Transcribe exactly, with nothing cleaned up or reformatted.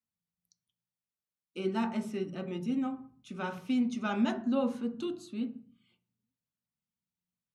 Et là, elle, se, elle me dit non, tu vas finir, tu vas mettre l'eau au feu tout de suite.